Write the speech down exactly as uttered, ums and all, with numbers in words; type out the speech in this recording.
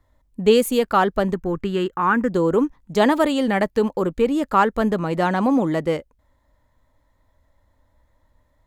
தேசிய கால்பந்து போட்டியை ஆண்டுதோறும் ஜனவரியில் நடத்தும் ஒரு பெரிய கால்பந்து மைதானமும் உள்ளது.